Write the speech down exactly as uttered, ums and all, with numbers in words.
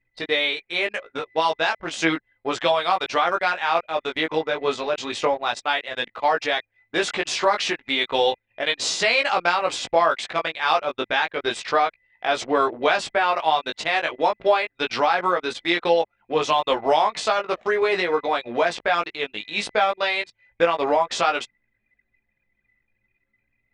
today in the, while that pursuit was going on. The driver got out of the vehicle that was allegedly stolen last night and then carjacked this construction vehicle. An insane amount of sparks coming out of the back of this truck as we're westbound on the ten. At one point, the driver of this vehicle was on the wrong side of the freeway. They were going westbound in the eastbound lanes, then on the wrong side of